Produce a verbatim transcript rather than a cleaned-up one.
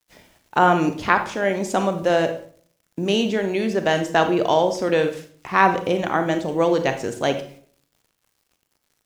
um, capturing some of the major news events that we all sort of have in our mental Rolodexes. Like,